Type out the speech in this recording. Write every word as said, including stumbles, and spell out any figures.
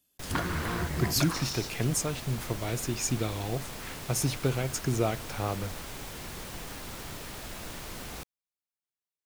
Bezüglich der Kennzeichnung verweise ich Sie darauf, was ich bereits gesagt habe.